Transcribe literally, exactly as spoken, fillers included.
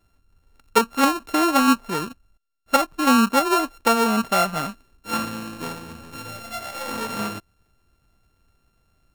Between two and three, hope you enjoy your stay in Fairhaven.